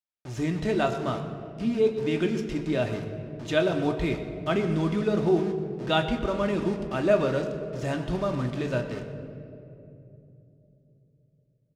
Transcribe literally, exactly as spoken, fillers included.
Xanthelasma ही एक वेगळी स्थिती आहे, ज्याला मोठे आणि नोड्युलर होऊन गाठीप्रमाणे रूप आल्यावरच झॅन्थोमा म्हटले जाते.